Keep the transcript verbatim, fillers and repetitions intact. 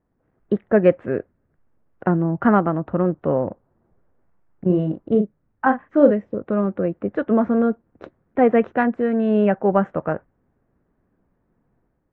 いっかげつ、あの、カナダのトロントに行っ、あ、そうです、トロント行って、ちょっとまあその滞在期間中に夜行バスとか